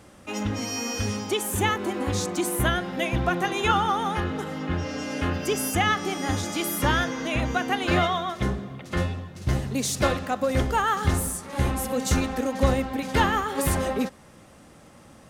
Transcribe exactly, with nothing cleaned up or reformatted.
Десятый наш десантный батальон, десятый наш десантный батальон. Лишь только боеуказ, звучит другой приказ, и